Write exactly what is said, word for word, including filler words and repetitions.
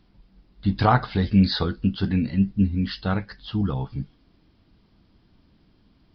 Die Tragflächen sollten zu den Enden hin stark zulaufen.